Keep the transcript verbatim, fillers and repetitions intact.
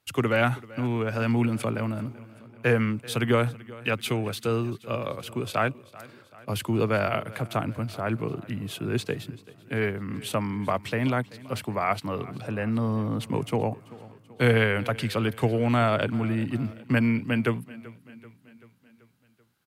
skulle det være. Nu havde jeg muligheden for at lave noget andet. Øhm, så det gjorde jeg. Jeg tog afsted og skulle ud og sejle. Og skulle ud og være kaptajn på en sejlbåd i Sydøstasien, øhm, som var planlagt og skulle vare sådan noget halvandet, små to år. Øh, der gik så lidt corona og alt muligt i den. Men, men det,